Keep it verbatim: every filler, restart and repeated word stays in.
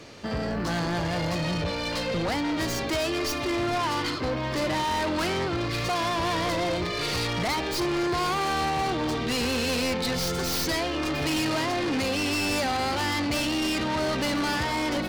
When this day is through, I hope that I will find that tomorrow will be just the same for you and me. All I need will be mine if